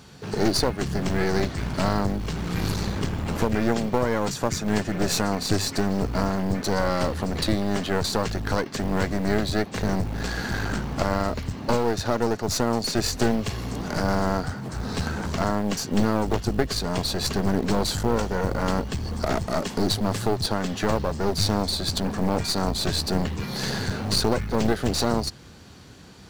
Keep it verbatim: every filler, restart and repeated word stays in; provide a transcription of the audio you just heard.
It's everything really. Um, from a young boy I was fascinated with sound system, and uh, from a teenager I started collecting reggae music, and uh, always had a little sound system, uh, and now I've got a big sound system, and it goes further. Uh, I, I, it's my full-time job. I build sound system, promote sound system, select on different sounds.